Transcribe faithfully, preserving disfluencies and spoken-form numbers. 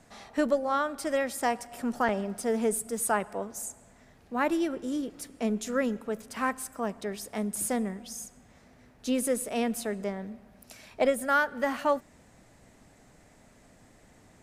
who belonged to their sect complained to his disciples, "Why do you eat and drink with tax collectors and sinners?" Jesus answered them, "It is not the healthy